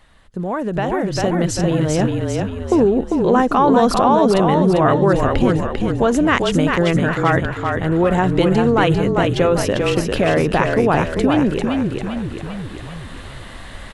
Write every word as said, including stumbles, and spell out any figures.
The more the better, the said Miss Amelia, who, like almost all women who are worth a pin, was a matchmaker in her heart, and would have been delighted that Joseph should carry back a wife to India.